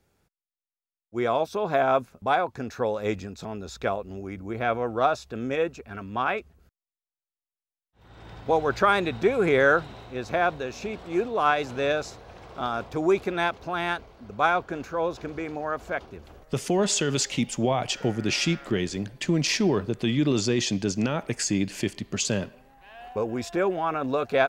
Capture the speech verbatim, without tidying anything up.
We also have biocontrol agents on the skeleton weed. We have a rust, a midge, and a mite. What we're trying to do here is have the sheep utilize this uh, to weaken that plant. The biocontrols can be more effective. The Forest Service keeps watch over the sheep grazing to ensure that the utilization does not exceed fifty percent. But we still want to look at